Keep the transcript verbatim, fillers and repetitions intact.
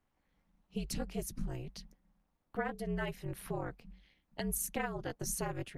He took his plate, grabbed a knife and fork, and scowled at the savagery